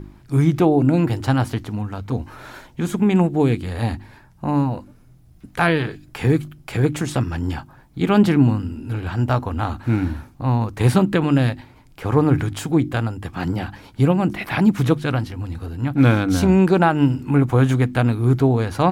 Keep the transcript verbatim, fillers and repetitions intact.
의도는 괜찮았을지 몰라도 유승민 후보에게 어, 딸 계획, 계획 출산 맞냐 이런 질문을 한다거나 음. 어, 대선 때문에 결혼을 늦추고 있다는데 맞냐 이런 건 대단히 부적절한 질문이거든요. 네네. 친근함을 보여주겠다는 의도에서